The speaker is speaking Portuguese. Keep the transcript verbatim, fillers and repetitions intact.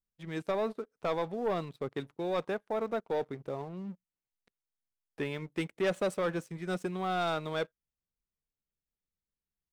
mesmo tava, tava voando, só que ele ficou até fora da Copa, então tem, tem que ter essa sorte assim de nascer numa, numa época